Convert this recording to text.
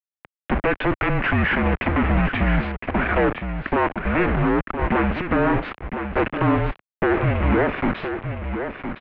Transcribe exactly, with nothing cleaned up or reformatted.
Better penetration capabilities will help plug in like keyboards, laptops, or in the office.